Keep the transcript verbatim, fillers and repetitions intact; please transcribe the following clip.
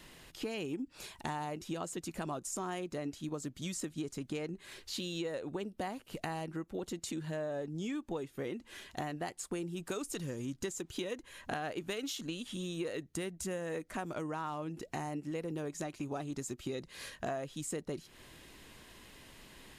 came, and he asked her to come outside, and he was abusive yet again. She uh, went back and reported to her new boyfriend, and that's when he ghosted her. He disappeared. Uh, eventually, he uh, did uh, come around and let her know exactly why he disappeared. Uh, he said that